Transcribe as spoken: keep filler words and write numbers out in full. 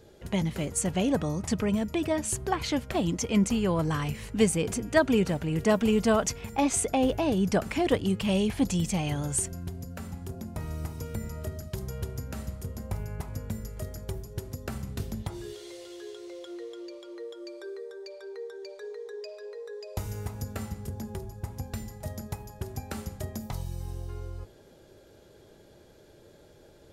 Benefits available to bring a bigger splash of paint into your life. Visit w w w dot s a a dot co dot u k for details.